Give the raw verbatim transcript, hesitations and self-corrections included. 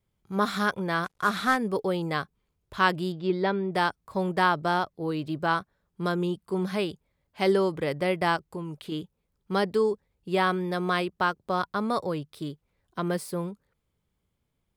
ꯃꯍꯥꯛꯅ ꯑꯍꯥꯟꯕ ꯑꯣꯏꯅ ꯐꯥꯒꯤꯒꯤ ꯂꯝꯗ ꯈꯣꯡꯗꯥꯕ ꯑꯣꯏꯔꯤꯕ ꯃꯃꯤ ꯀꯨꯝꯍꯩ ꯍꯦꯂꯣ ꯕ꯭ꯔꯗꯔꯗ ꯀꯨꯝꯈꯤ, ꯃꯗꯨ ꯌꯥꯝꯅ ꯃꯥꯏꯄꯥꯛꯄ ꯑꯃ ꯑꯣꯏꯈꯤ ꯑꯃꯁꯨꯡ